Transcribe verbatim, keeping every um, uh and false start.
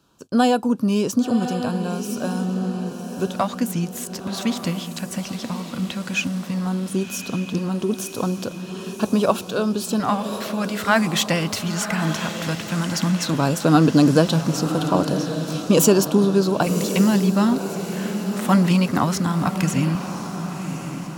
Na ja, gut, ne, ist nicht unbedingt anders. Ähm, wird auch gesiezt. Ist wichtig, tatsächlich auch im Türkischen, wen man siezt und wen man duzt. Und hat mich oft ein bisschen auch vor die Frage gestellt, wie das gehandhabt wird, wenn man das noch nicht so weiß, wenn man mit einer Gesellschaft nicht so vertraut ist. Mir ist ja das Du sowieso eigentlich immer lieber, von wenigen Ausnahmen abgesehen.